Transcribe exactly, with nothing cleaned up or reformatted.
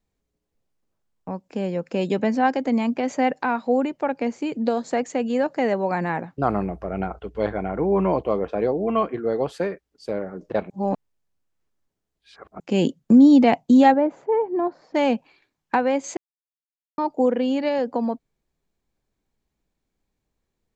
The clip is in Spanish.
Ok, ok. Yo pensaba que tenían que ser a juri porque sí, dos sets seguidos que debo ganar. No, no, no, para nada. Tú puedes ganar uno o tu adversario uno y luego se, se alterna. Oh, Se va. ok, mira, y a veces, no sé, a veces ocurrir eh, como